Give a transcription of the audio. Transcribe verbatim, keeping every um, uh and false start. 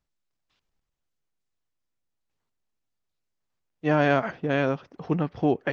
Ja, ja, ja, ja, hundert Pro.